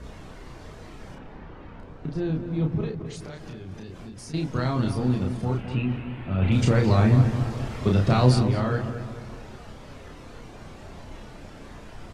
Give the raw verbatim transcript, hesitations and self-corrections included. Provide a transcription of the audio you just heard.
To you know, put it in perspective, that, that Saint Brown is only the fourteenth uh, Detroit Lion with a thousand yard